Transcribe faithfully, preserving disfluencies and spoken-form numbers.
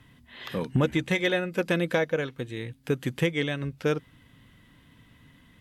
मग तिथे गेल्यानंतर त्याने काय करायला पाहिजे, तर तिथे गेल्यानंतर